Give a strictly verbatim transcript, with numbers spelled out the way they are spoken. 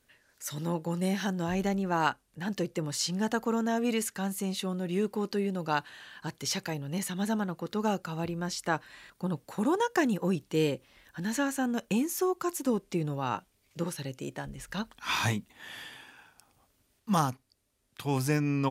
そのごねんはんの間には何といっても新型コロナウイルス感染症の流行というのがあって、社会のねさまざまなことが変わりました。このコロナ禍において花澤さんの演奏活動っていうのはどうされていたんですか？はい、まあ当然の